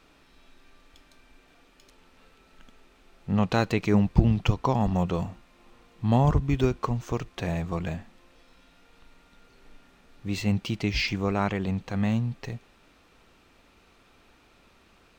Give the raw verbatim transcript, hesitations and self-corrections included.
Notate che è un punto comodo, morbido e confortevole. Vi sentite scivolare lentamente